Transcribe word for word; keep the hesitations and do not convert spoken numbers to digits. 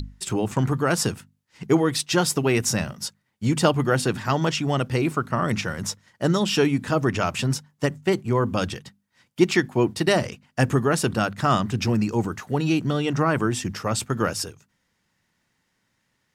tool from Progressive. It works just the way it sounds. You tell Progressive how much you want to pay for car insurance, and they'll show you coverage options that fit your budget. Get your quote today at Progressive dot com to join the over twenty-eight million drivers who trust Progressive.